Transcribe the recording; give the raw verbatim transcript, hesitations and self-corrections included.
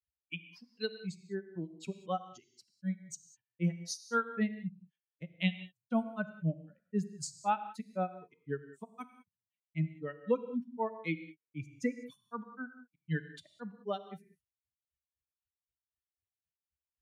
incredibly spiritual sort of experience and serving and, and so much more. Right? This is the spot to go if you're fucked and you're looking for a, a safe harbor in your terrible life.